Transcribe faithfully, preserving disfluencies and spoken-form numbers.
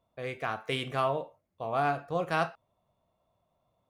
ไปกราบตีนเขาบอกว่าโทษครับ